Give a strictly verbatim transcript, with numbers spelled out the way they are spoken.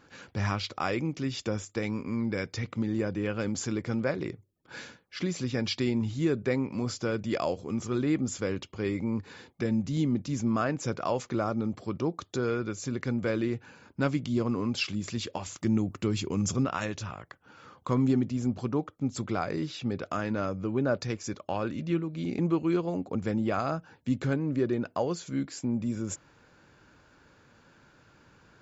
beherrscht eigentlich das Denken der Tech-Milliardäre im Silicon Valley. Schließlich entstehen hier Denkmuster, die auch unsere Lebenswelt prägen, denn die mit diesem Mindset aufgeladenen Produkte des Silicon Valley navigieren uns schließlich oft genug durch unseren Alltag. Kommen wir mit diesen Produkten zugleich mit einer The Winner Takes It All Ideologie in Berührung? Und wenn ja, wie können wir den Auswüchsen dieses